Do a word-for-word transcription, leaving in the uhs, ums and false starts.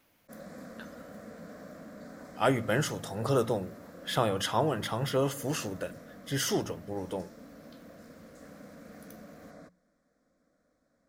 而与本属同科的动物，尚有长吻长舌蝠属等之数种哺乳动物。